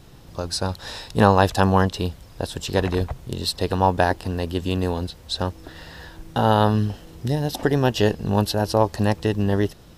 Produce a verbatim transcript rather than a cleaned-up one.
plug. So, you know, lifetime warranty. That's what you got to do. You just take them all back and they give you new ones. So, um, yeah, that's pretty much it. And once that's all connected and everything,